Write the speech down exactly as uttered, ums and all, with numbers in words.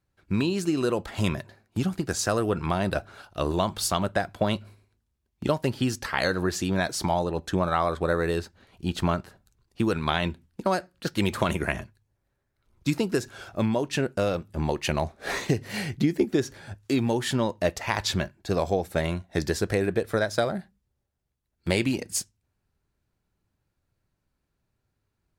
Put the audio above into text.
Measly little payment. You don't think the seller wouldn't mind a, a lump sum at that point? You don't think he's tired of receiving that small little two hundred dollars, whatever it is, each month? He wouldn't mind. You know what? Just give me twenty grand. Do you think this emotion, uh, emotional, do you think this emotional attachment to the whole thing has dissipated a bit for that seller? Maybe it's